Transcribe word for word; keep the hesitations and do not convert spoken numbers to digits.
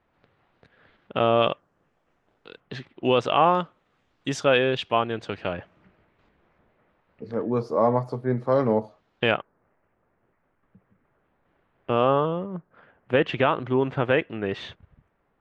Äh, U S A, Israel, Spanien, Türkei. Ja, U S A macht es auf jeden Fall noch. Ja. Äh, welche Gartenblumen verwelken nicht?